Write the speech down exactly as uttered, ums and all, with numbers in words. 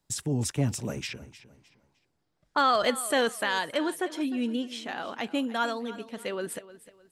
Fool's cancellation. Oh, it's so sad. It was such a unique show. I think not only because it was